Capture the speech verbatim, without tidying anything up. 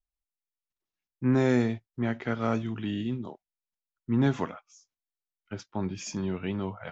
Ne, mia kara Juliino, mi ne volas, respondis sinjorino Herbeno.